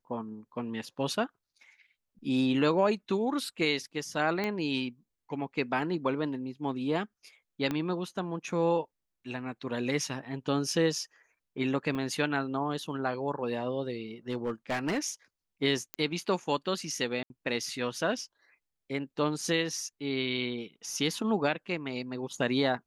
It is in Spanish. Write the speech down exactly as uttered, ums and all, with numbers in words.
con, con mi esposa. Y luego hay tours que, es, que salen y como que van y vuelven el mismo día. Y a mí me gusta mucho la naturaleza. Entonces, y lo que mencionas, ¿no? Es un lago rodeado de, de volcanes. Es, he visto fotos y se ven preciosas. Entonces, eh, sí es un lugar que me, me gustaría.